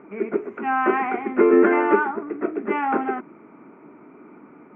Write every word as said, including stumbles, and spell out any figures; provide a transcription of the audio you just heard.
It's shining down, down.